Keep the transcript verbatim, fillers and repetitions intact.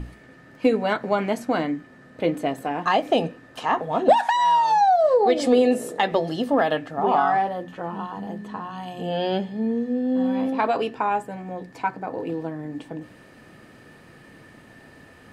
Who won this one, Princessa? I think Kat won this round. Which means I believe we're at a draw. We are at a draw, at a tie. Mm-hmm. All right. How about we pause and we'll talk about what we learned from